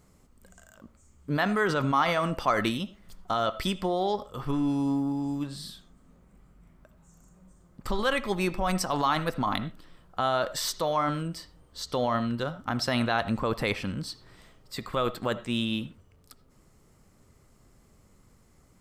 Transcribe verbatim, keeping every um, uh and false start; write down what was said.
members of my own party, uh, people whose political viewpoints align with mine, uh, stormed, stormed, I'm saying that in quotations, to quote what the